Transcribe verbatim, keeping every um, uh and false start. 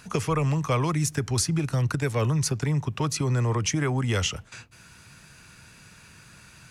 că fără munca lor este posibil ca în câteva luni să trăim cu toții o nenorocire uriașă.